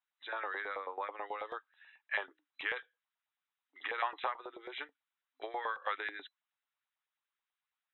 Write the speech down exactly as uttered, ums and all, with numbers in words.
ten or eight out of eleven or whatever, and get get on top of the division, or are they just